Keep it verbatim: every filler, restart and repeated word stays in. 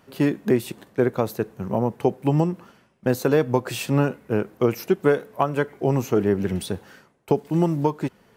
ki değişiklikleri kastetmiyorum ama toplumun meseleye bakışını e, ölçtük ve ancak onu söyleyebilirim size. Toplumun bakışı